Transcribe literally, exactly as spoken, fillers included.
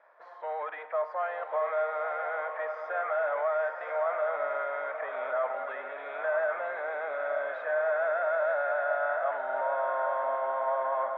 الصور فصعق من في السماوات ومن في الأرض إلا من شاء